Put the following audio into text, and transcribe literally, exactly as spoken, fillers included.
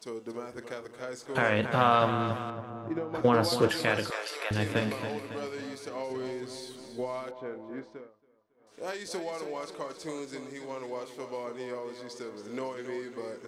So DeMatha Catholic High School. All right. Um, you know, I want to switch categories again. I think. My older brother used to always watch and used to. I used to want to watch cartoons and he wanted to watch football and he always used to annoy me, but